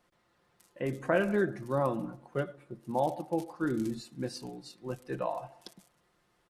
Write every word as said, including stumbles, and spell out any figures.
A Predator drone equipped with multiple cruise missiles lifted off.